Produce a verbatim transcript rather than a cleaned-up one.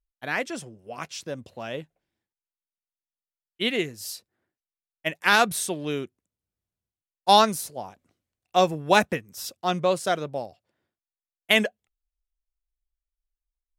and I just watch them play, it is an absolute onslaught of weapons on both sides of the ball. And